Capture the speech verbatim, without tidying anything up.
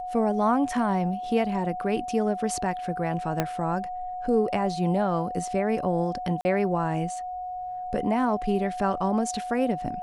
For a long time, he had had a great deal of respect for Grandfather Frog, who, as you know, is very old and very wise. But now Peter felt almost afraid of him.